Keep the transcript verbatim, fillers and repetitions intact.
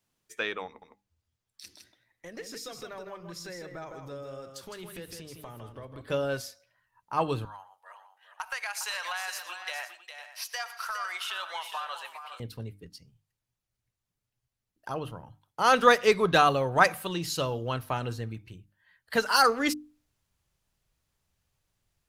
stayed on them. And this, and this is something, something I wanted to say about the twenty fifteen finals, bro, because I was wrong, bro. I think I said last week that Steph Curry should have won Finals M V P in twenty fifteen. I was wrong. Andre Iguodala, rightfully so, won Finals M V P because I recently